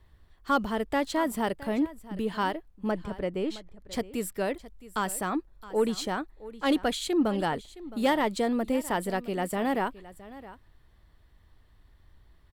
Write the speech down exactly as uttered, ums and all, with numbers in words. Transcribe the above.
हा भारताच्या झारखंड, बिहार, मध्य प्रदेश, छत्तीसगड, आसाम, ओडिशा आणि पश्चिम बंगाल या राज्यांमध्ये साजरा केला जाणारा